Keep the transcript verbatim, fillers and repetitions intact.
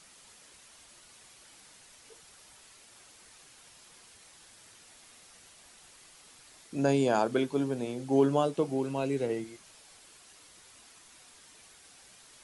नहीं यार, बिल्कुल भी नहीं, गोलमाल तो गोलमाल ही रहेगी।